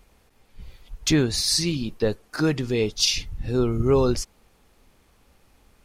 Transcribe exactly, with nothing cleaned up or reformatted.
To see the good witch who rules